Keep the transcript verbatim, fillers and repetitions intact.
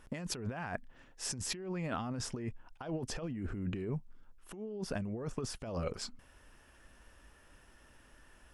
Answer that. Sincerely and honestly, I will tell you who do. Fools and worthless fellows.